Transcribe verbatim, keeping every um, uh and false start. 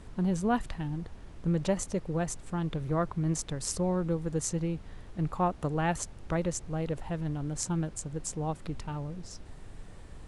On his left hand, the majestic west front of York Minster soared over the city and caught the last brightest light of heaven on the summits of its lofty towers.